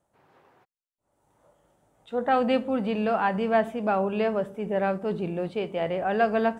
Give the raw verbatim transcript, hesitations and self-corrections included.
છોટાઉદેપુર જિલ્લો આદિવાસી બાહુલ્ય વસ્તી ધરાવતો જિલ્લો છે, ત્યારે અલગ અલગ